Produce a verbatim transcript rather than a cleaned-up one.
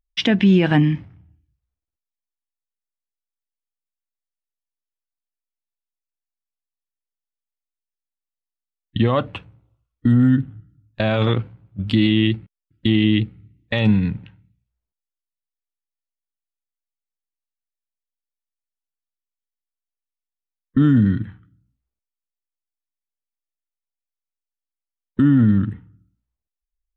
Stabieren. J Ü R G E N. Ü. Ü.